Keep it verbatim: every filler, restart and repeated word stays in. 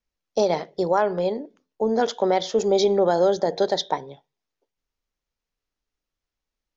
Era, igualment, un dels comerços més innovadors de tot Espanya.